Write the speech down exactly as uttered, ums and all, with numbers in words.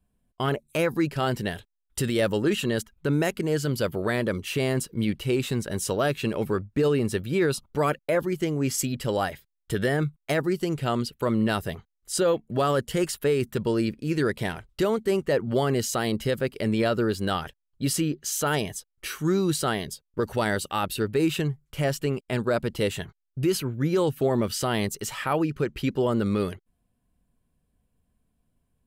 On every continent. To the evolutionist, the mechanisms of random chance, mutations, and selection over billions of years brought everything we see to life. To them, everything comes from nothing. So, while it takes faith to believe either account, don't think that one is scientific and the other is not. You see, science, true science, requires observation, testing, and repetition. This real form of science is how we put people on the moon.